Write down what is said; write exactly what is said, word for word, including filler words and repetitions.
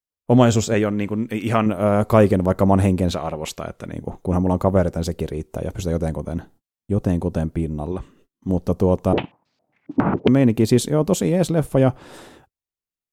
omaisuus ei ole niin kuin ihan äh, kaiken vaikka oman henkensä arvosta, että niin kuin, kunhan mulla on kavereita, niin sekin riittää ja pystytään jotenkuten, jotenkuten pinnalla. Mutta tuota, meininki siis, joo, tosi jees leffa ja